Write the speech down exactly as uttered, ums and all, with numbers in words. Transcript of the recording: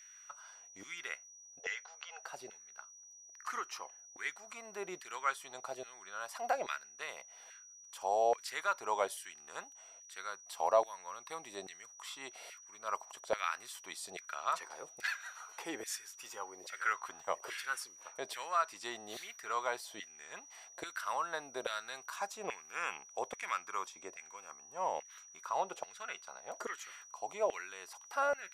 유일의 내국인 카지노입니다. 그렇죠. 외국인들이 들어갈 수 있는 카지노는 우리나라에 상당히 많은데 저 제가 들어갈 수 있는 제가 저라고 한 거는 태훈 디제이님이 혹시 우리나라 국적자가 아닐 수도 있으니까 제가요? 케이비에스에서 디제이하고 있는 제가 그렇군요. 네, 그렇진 않습니다. 저와 디제이님이 들어갈 수 있는 그 강원랜드라는 카지노는 어떻게 만들어지게 된 거냐면요. 이 강원도 정선에 있잖아요. 그렇죠. 거기가 원래 석탄을